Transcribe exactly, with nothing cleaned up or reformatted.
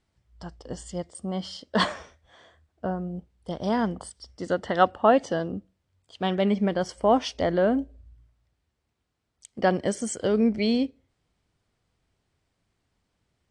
das ist jetzt nicht ähm, der Ernst dieser Therapeutin. Ich meine, wenn ich mir das vorstelle, dann ist es irgendwie